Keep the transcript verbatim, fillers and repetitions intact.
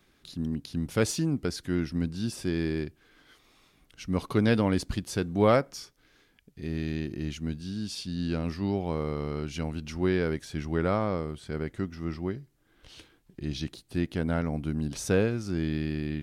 qui, qui me fascine parce que je me dis, c'est... je me reconnais dans l'esprit de cette boîte et, et je me dis, si un jour euh, j'ai envie de jouer avec ces jouets-là, euh, c'est avec eux que je veux jouer. Et j'ai quitté Canal en deux mille seize et